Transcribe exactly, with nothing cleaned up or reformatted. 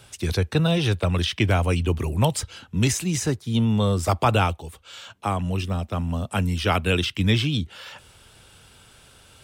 ti řekne, že tam lišky dávají dobrou noc, myslí se tím Zapadákov. A možná tam ani žádné lišky nežijí.